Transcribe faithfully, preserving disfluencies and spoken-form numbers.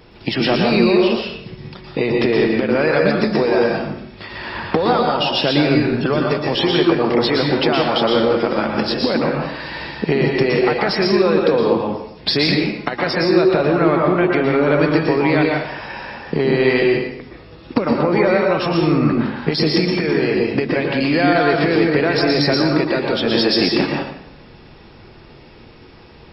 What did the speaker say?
y sus amigos este, verdaderamente puedan, podamos salir lo antes posible, como recién escuchábamos a Alberto Fernández. Bueno, este, acá se duda de todo, ¿sí? Acá se duda hasta de una vacuna que verdaderamente podría, eh, bueno, podría darnos un, ese tinte de, de tranquilidad, de fe, de esperanza y de salud que tanto se necesita.